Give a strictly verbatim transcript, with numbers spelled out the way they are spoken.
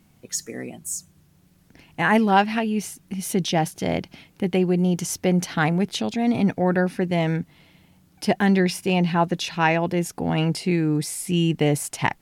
experience. And I love how you s- suggested that they would need to spend time with children in order for them to understand how the child is going to see this text.